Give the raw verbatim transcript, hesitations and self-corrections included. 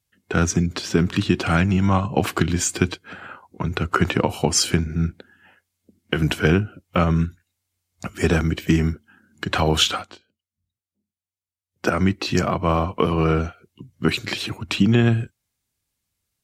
Da sind sämtliche Teilnehmer aufgelistet und da könnt ihr auch rausfinden, eventuell, ähm, wer da mit wem getauscht hat. Damit ihr aber eure wöchentliche Routine